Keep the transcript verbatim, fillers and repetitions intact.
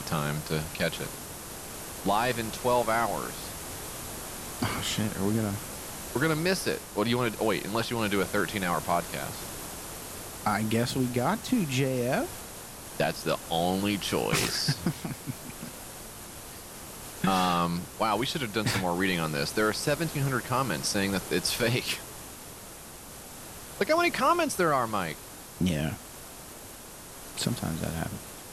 time to catch it. Live in twelve hours. Oh shit, are we gonna... We're gonna miss it. What do you want to... Oh, wait, unless you want to do a thirteen hour podcast. I guess we got to, J F. That's the only choice. um, wow, we should have done some more reading on this. There are seventeen hundred comments saying that it's fake. Look how many comments there are, Mike. Yeah. Sometimes that happens.